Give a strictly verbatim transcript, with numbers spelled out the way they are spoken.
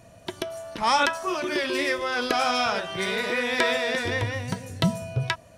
ठाकुर लिवला के